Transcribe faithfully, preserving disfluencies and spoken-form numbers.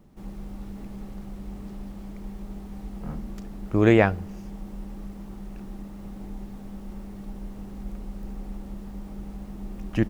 รู้หรือยังจุด